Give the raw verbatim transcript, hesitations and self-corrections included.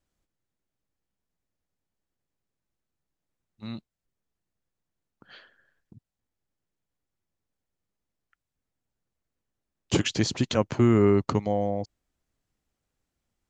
Mm. Tu veux que je t'explique un peu euh, comment...